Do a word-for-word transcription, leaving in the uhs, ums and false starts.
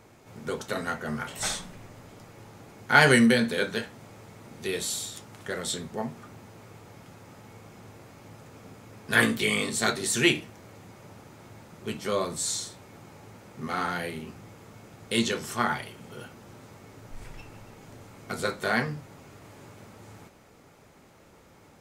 Doctor Nakamatsu. I've invented this kerosene pump. nineteen thirty-three, which was my age of five. At that time,